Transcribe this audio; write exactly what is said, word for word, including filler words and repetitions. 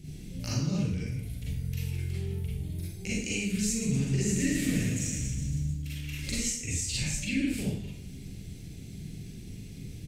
I love it. And every single one is different. This is just beautiful.